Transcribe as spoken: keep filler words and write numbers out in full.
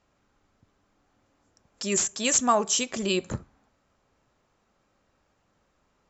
кис кис молчи клип